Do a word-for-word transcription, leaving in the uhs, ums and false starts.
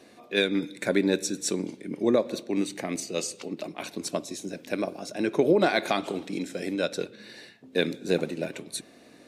ähm, Kabinettssitzung im Urlaub des Bundeskanzlers und am achtundzwanzigsten September war es eine Corona-Erkrankung, die ihn verhinderte, ähm, selber die Leitung zu